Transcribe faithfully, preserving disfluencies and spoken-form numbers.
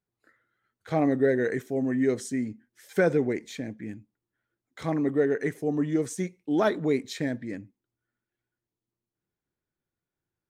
Conor McGregor, a former U F C featherweight champion. Conor McGregor, a former U F C lightweight champion.